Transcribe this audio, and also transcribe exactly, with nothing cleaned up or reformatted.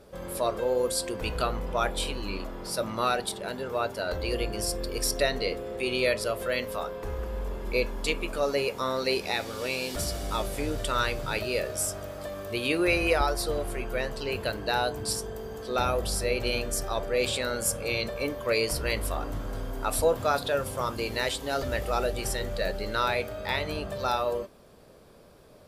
for roads to become partially submerged underwater during extended periods of rainfall. It typically only ever rains a few times a year. The U A E also frequently conducts cloud seeding operations in increased rainfall. A forecaster from the National Meteorology Center denied any cloud